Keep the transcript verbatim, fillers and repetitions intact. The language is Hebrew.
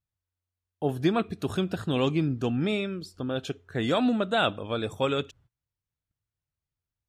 עובדים על פיתוחים טכנולוגיים דומים, זאת אומרת שכיום הוא מדע, אבל יכול להיות